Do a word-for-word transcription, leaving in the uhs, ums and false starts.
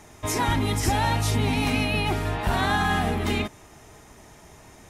Time you touch me, I